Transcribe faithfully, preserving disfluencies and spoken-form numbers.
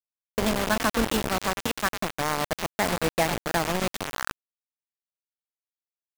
เป็นยังไงบ้างคะคุณอิงเราคะที่พักของเราประทับใจในบริการของเราบ้างไหมคะ